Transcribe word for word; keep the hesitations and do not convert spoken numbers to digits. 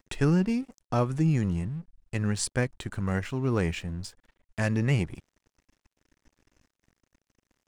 utility of the Union in respect to commercial relations, and a navy.